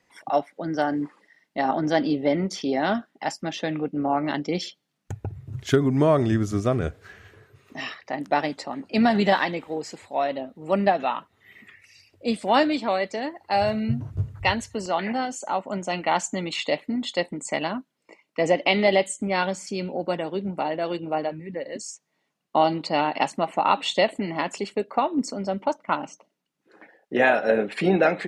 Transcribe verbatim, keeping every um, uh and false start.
auf unseren, ja, unseren Event hier. Erstmal schönen guten Morgen an dich. Schönen guten Morgen, liebe Susanne. Ach, dein Bariton. Immer wieder eine große Freude. Wunderbar. Ich freue mich heute ähm, ganz besonders auf unseren Gast, nämlich Steffen, Steffen Zeller, der seit Ende letzten Jahres C M O bei der Rügenwalder, Rügenwalder Mühle ist. Und äh, erstmal vorab, Steffen, herzlich willkommen zu unserem Podcast. Ja, äh, vielen Dank für